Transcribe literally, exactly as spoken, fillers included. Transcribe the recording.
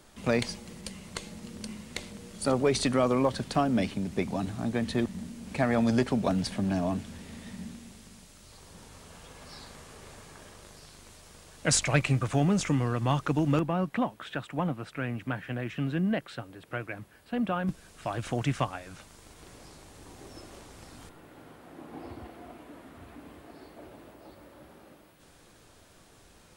Please. So I've wasted rather a lot of time making the big one. I'm going to carry on with little ones from now on. A striking performance from a remarkable mobile clock's just one of the strange machinations in next Sunday's programme. Same time, five forty-five.